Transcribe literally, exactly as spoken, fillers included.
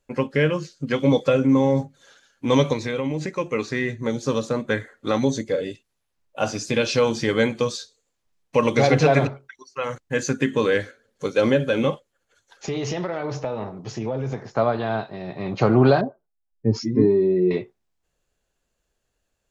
rockeros. Yo como tal no, no me considero músico, pero sí me gusta bastante la música y asistir a shows y eventos. Por lo que Claro, escucho a ti también claro. te gusta ese tipo de, pues, de ambiente, ¿no? Sí, siempre me ha gustado. Pues igual desde que estaba ya eh, en Cholula, Ujú. este,